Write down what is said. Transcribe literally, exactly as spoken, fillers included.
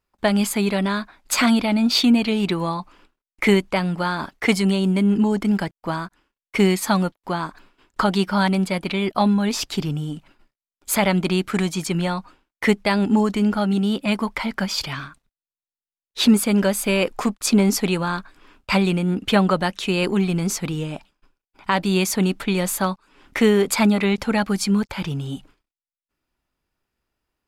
방에서 일어나 창이라는 시내를 이루어 그 땅과 그 중에 있는 모든 것과 그 성읍과 거기 거하는 자들을 엄몰시키리니 사람들이 부르짖으며 그 땅 모든 거민이 애곡할 것이라. 힘센 것에 굽치는 소리와 달리는 병거바퀴에 울리는 소리에 아비의 손이 풀려서 그 자녀를 돌아보지 못하리니